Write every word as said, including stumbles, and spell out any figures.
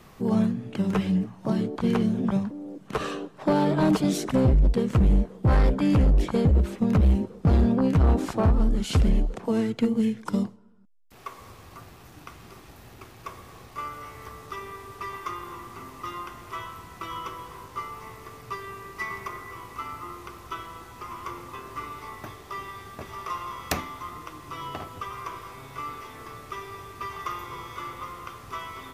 Wondering, why do you know? Why aren't you scared of me? Why do you care for me? When we all fall asleep, where do we go?